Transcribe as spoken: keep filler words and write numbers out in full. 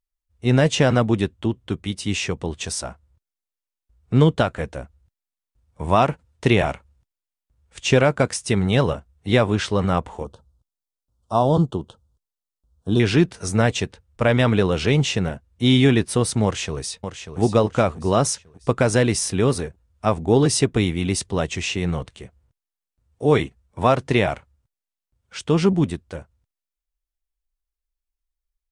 Иначе она будет тут тупить еще полчаса. Ну так это. Вар, Триар. Вчера, как стемнело, я вышла на обход. А он тут. Лежит, значит, промямлила женщина, и ее лицо сморщилось. В уголках глаз показались слезы, а в голосе появились плачущие нотки. Ой, Вар, Триар. Что же будет-то?